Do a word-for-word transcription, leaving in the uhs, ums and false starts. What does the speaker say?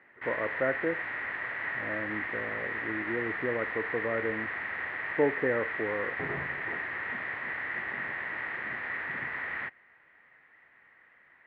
for our practice, and uh, we really feel like we're providing full care for